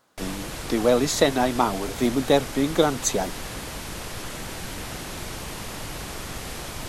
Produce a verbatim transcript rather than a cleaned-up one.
Dyw elusennau mawr ddim yn derbyn grantiau.